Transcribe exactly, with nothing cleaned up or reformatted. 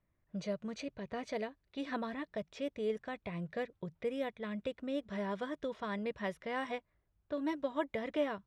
जब मुझे पता चला कि हमारा कच्चे तेल का टैंकर उत्तरी अटलांटिक में एक भयावह तूफान में फंस गया है तो मैं बहुत डर गया।